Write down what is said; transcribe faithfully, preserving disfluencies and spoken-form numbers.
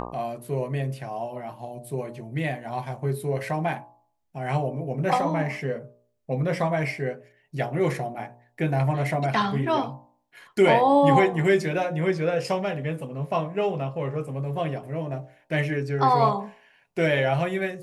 呃做面条，然后做油面，然后还会做烧麦啊。然后我们我们的烧麦哦，是我们的烧麦是羊肉烧麦，跟南方的烧麦很不羊肉。一样。对，你会你哦，会觉得你会觉得烧麦里面怎么能放肉呢？或者说怎么能放羊肉呢？但是就是说，哦。对，然后因为